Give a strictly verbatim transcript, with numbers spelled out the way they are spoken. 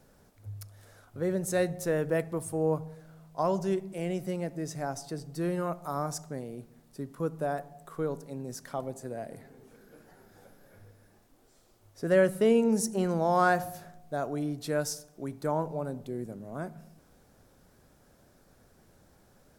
I've even said to Beck before, I'll do anything at this house, just do not ask me to put that quilt in this cover today. So there are things in life that we just, we don't want to do them, right?